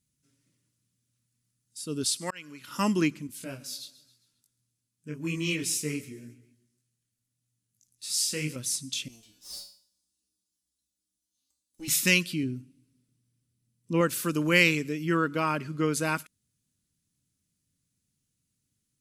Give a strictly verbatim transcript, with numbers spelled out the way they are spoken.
So this morning we humbly confess that we need a Savior to save us and change us. We thank you, Lord, for the way that you're a God who goes after